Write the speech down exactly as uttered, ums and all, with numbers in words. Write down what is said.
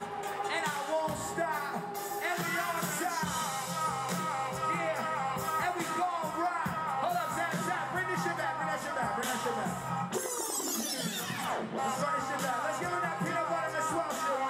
and I won't stop, and we on top. Yeah, and we gon' rock. Hold up, Zach, Zach, bring this shit back, bring that shit back, bring that shit back. Let's run this shit back. Let's give him that peanut butter and swell shit.